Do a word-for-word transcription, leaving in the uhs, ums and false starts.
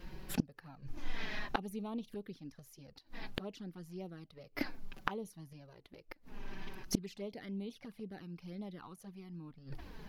bekam. Aber sie war nicht wirklich interessiert. Deutschland war sehr weit weg. Alles war sehr weit weg. Sie bestellte einen Milchkaffee bei einem Kellner, der aussah wie ein Model.